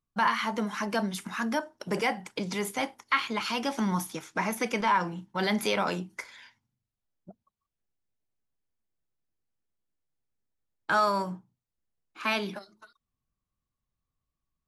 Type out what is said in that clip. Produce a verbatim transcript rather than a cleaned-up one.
بقى حد محجب مش محجب، بجد الدريسات احلى حاجة في المصيف، بحس كده قوي، ولا انت ايه رأيك؟ اه. حلو.